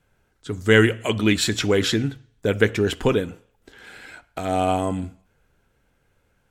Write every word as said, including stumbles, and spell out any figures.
It's a very ugly situation that Victor is put in. Um,